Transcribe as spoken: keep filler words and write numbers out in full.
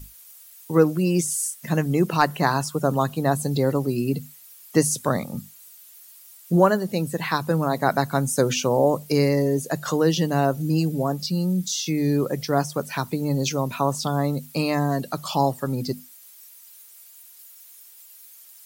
release kind of new podcasts with Unlocking Us and Dare to Lead this spring. One of the things that happened when I got back on social is a collision of me wanting to address what's happening in Israel and Palestine and a call for me to